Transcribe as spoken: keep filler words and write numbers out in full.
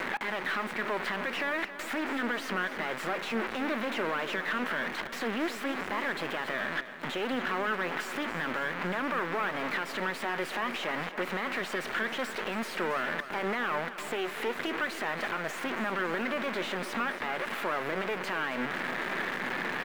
At a comfortable temperature, Sleep Number smart beds let you individualize your comfort, so you sleep better together. J D Power ranks Sleep Number number one in customer satisfaction with mattresses purchased in-store. And now, save fifty percent on the Sleep Number limited edition smart bed for a limited time.